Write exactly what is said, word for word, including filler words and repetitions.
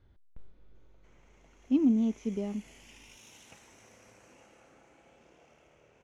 И мне тебя.